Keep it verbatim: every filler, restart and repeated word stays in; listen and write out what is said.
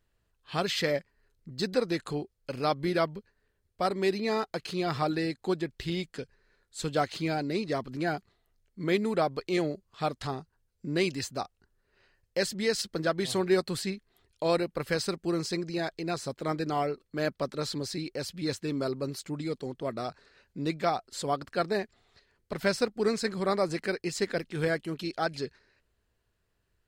ਹਰ ਸ਼ੈ ਜਿੱਧਰ ਦੇਖੋ ਰੱਬ ਹੀ ਰੱਬ। ਪਰ ਮੇਰੀਆਂ ਅੱਖੀਆਂ ਹਾਲੇ ਕੁਝ ਠੀਕ ਸੁਜਾਖੀਆਂ ਨਹੀਂ ਜਾਪਦੀਆਂ। ਮੈਨੂੰ ਰੱਬ ਇਉਂ ਹਰ ਥਾਂ ਨਹੀਂ ਦਿਸਦਾ। ਐਸ ਬੀ ਐਸ ਪੰਜਾਬੀ ਸੁਣ ਰਹੇ ਹੋ ਤੁਸੀਂ, ਔਰ ਪ੍ਰੋਫੈਸਰ ਪੂਰਨ ਸਿੰਘ ਦੀਆਂ ਇਹਨਾਂ ਸਤਰਾਂ ਦੇ ਨਾਲ ਮੈਂ ਪਤਰਸ ਮਸੀਹ ਐਸ ਬੀ ਐਸ ਦੇ ਮੈਲਬਰਨ ਸਟੂਡੀਓ ਤੋਂ ਤੁਹਾਡਾ ਨਿੱਘਾ ਸਵਾਗਤ ਕਰਦਾ ਹਾਂ। ਪ੍ਰੋਫੈਸਰ ਪੂਰਨ ਸਿੰਘ ਹੋਰਾਂ ਦਾ ਜ਼ਿਕਰ ਇਸੇ ਕਰਕੇ ਹੋਇਆ ਕਿਉਂਕਿ ਅੱਜ